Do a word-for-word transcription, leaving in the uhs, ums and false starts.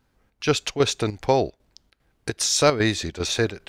Just twist and pull. It's so easy to set it